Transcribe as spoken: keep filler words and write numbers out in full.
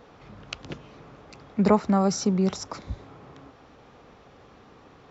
дров новосибирск